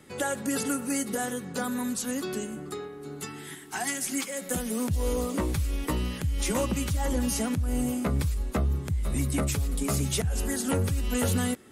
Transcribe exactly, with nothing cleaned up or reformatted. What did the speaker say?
Так без любви дарят дамам цветы. А если это любовь, чего печалимся мы? Ведь девчонки сейчас без любви признают.